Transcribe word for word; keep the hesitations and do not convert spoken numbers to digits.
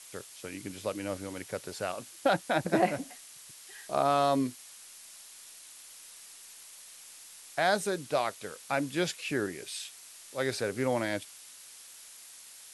Sure. So you can just let me know if you want me to cut this out. Okay. Um, as a doctor, I'm just curious. Like I said, if you don't want to answer,